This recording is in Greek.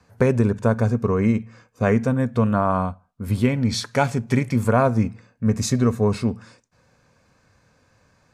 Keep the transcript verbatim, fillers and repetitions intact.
πέντε λεπτά κάθε πρωί θα ήταν το να βγαίνεις κάθε τρίτη βράδυ με τη σύντροφό σου